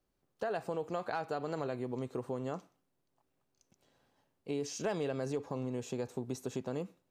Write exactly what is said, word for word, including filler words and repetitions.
Telefonoknak általában nem a legjobb a mikrofonja, és remélem ez jobb hangminőséget fog biztosítani.